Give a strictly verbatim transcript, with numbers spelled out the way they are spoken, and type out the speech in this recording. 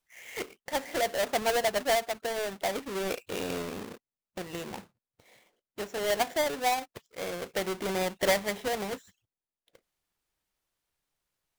casi la, o sea, más de la tercera parte del país vive eh, en Lima. Yo soy de la selva, eh, Perú tiene tres regiones,